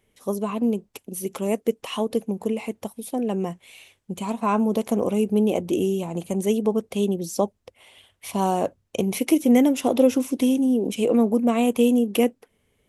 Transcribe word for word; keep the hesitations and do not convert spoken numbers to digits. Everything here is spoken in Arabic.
غصب عنك الذكريات بتحوطك من كل حتة، خصوصا لما انت عارفة عمو ده كان قريب مني قد ايه، يعني كان زي بابا التاني بالظبط. فان فكرة ان انا مش هقدر اشوفه تاني، مش هيبقى موجود معايا تاني بجد،